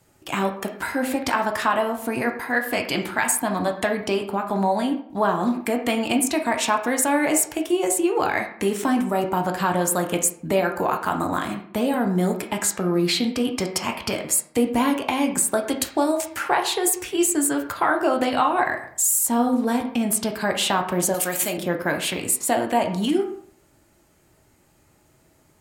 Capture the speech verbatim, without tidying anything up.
out the perfect avocado for your perfect impress them on the third date guacamole? Well, good thing Instacart shoppers are as picky as you are. They find ripe avocados like it's their guac on the line. They are milk expiration date detectives. They bag eggs like the twelve precious pieces of cargo they are. So let Instacart shoppers overthink your groceries so that you